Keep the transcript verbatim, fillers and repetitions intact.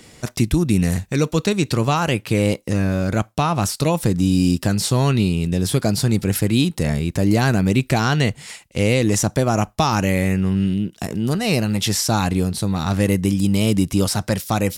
attitudine, e lo potevi trovare che eh, rappava strofe di canzoni, delle sue canzoni preferite, italiane, americane, e le sapeva rappare. Non, non era necessario insomma avere degli inediti o saper fare